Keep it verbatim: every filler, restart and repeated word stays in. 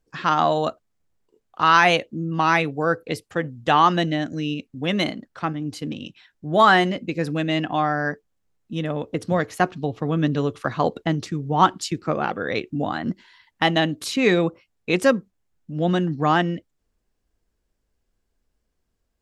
how I, my work is predominantly women coming to me. One, because women are, you know, it's more acceptable for women to look for help and to want to collaborate, one. And then two, it's a woman run